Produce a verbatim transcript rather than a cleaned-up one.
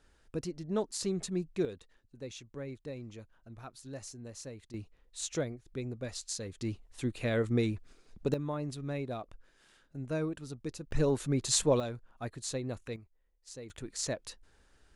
But it did not seem to me good that they should brave danger and perhaps lessen their safety, strength being the best safety, through care of me. But their minds were made up, and though it was a bitter pill for me to swallow, I could say nothing, save to accept.